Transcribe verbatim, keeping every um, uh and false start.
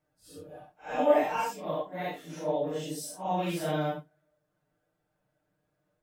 So that, I want to ask you about credit control, which is always a